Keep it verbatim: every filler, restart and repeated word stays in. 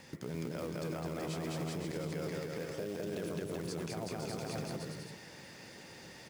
in denominations, different points of Calvinism.